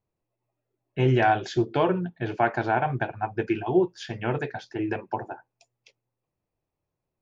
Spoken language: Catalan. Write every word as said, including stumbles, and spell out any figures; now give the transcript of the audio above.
Ella al seu torn es va casar amb Bernat de Vilagut, senyor de Castell d'Empordà.